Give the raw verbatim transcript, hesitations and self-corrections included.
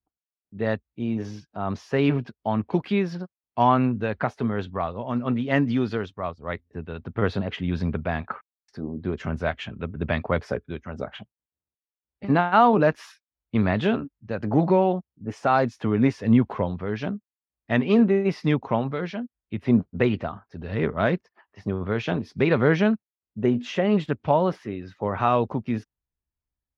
that is um, saved on cookies on the customer's browser, on, on the end user's browser, right? The, the person actually using the bank to do a transaction, the, the bank website to do a transaction. And now let's imagine that Google decides to release a new Chrome version. And in this new Chrome version, it's in beta today, right? This new version, this beta version, they changed the policies for how cookies